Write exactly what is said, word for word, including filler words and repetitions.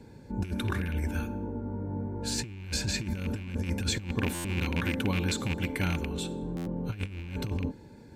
de tu realidad, sin necesidad de meditación profunda o rituales complicados. Hay un método